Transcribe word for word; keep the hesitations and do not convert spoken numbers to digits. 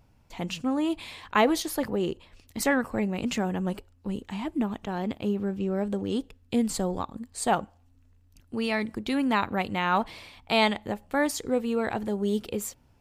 intentionally, I was just like, wait, I started recording my intro and I'm like, wait, I have not done a reviewer of the week in so long. So we are doing that right now. And the first reviewer of the week is